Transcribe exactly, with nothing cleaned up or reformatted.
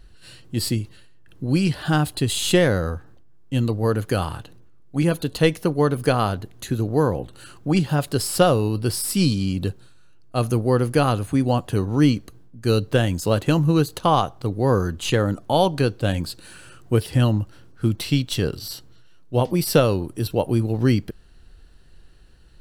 You see, we have to share in the Word of God. We have to take the Word of God to the world. We have to sow the seed of the Word of God if we want to reap good things. Let him who is taught the Word share in all good things with him who teaches. What we sow is what we will reap.